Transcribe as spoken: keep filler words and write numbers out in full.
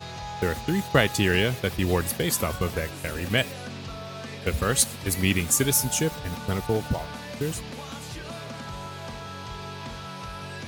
There are three criteria that the awards based off of that Carrie met. The first is meeting citizenship and clinical qualifiers.